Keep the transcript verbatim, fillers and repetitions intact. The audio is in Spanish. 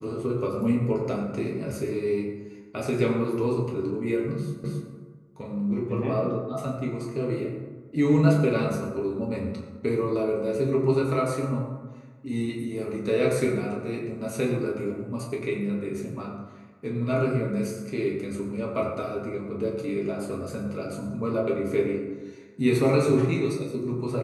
Proceso de paz muy importante hace, hace ya unos dos o tres gobiernos, con un grupo Ujú. armado de los más antiguos que había, y hubo una esperanza por un momento, pero la verdad ese grupo se fraccionó y, y ahorita hay accionar de, de unas células, digamos, más pequeñas de ese man en unas regiones que, que son muy apartadas, digamos, de aquí de la zona central, son como de la periferia, y eso ha resurgido, o sea, esos grupos